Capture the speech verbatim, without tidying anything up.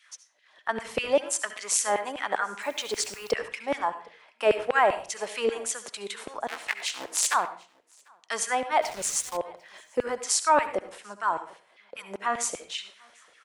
And the feelings of the discerning and unprejudiced reader of Camilla gave way to the feelings of the dutiful and affectionate son, as they met Missus Thorpe, who had described them from above, in the passage.